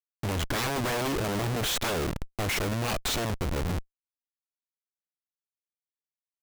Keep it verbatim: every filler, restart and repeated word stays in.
Was Galloway a little stay? I shall not send for him.